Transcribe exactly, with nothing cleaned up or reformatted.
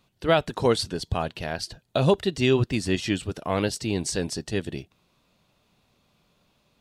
Throughout the course of this podcast, I hope to deal with these issues with honesty and sensitivity.